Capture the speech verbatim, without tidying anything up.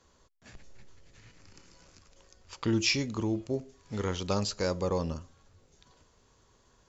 включи группу гражданская оборона